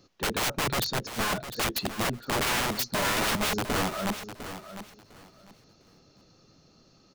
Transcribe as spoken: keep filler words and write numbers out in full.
Der Datendurchsatz einer L T E-Karte ist normalerweise bei